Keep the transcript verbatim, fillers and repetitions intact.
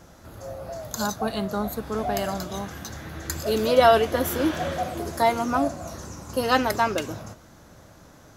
Ah, pues entonces puro cayeron dos. Y mire, ahorita sí, caen los mangos. Qué ganas dan, ¿verdad?